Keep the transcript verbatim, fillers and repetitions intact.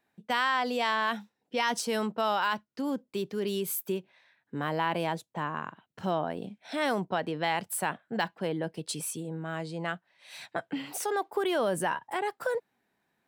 L'Italia piace un po' a tutti i turisti, ma la realtà poi è un po' diversa da quello che ci si immagina. Ma sono curiosa, raccon-